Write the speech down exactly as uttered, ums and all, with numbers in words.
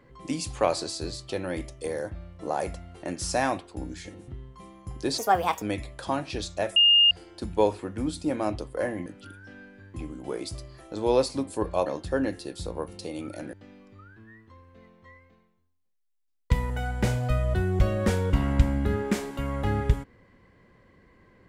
These processes generate air, light, and sound pollution. This is why we have to make a conscious effort to both reduce the amount of energy we waste, as well as look for other alternatives of obtaining energy.